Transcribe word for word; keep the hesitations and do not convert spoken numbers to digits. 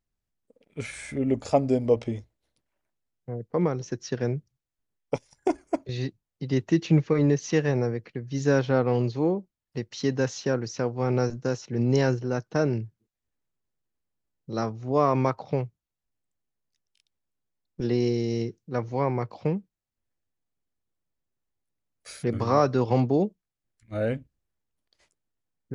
Je- Le crâne de Mbappé. Ouais, pas mal cette sirène. J'ai- Il était une fois une sirène avec le visage à Alonso, les pieds d'Acia, le cerveau à Nasdaq, le nez à Zlatan, la voix à Macron, les... la voix à Macron, les Euh, bras de Rambo, ouais.